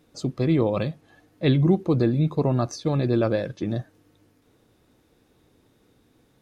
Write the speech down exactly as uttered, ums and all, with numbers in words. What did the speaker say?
superiore è il gruppo dell'Incoronazione della Vergine.